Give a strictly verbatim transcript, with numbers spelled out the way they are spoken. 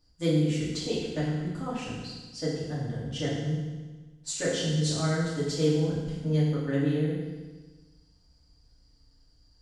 "Then you should take better precautions," said the unknown gently, stretching his arm to the table and picking up a breviary.